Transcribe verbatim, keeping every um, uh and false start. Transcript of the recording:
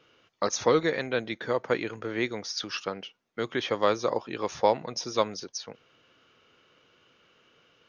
Als Folge ändern die Körper ihren Bewegungszustand, möglicherweise auch ihre Form und Zusammensetzung.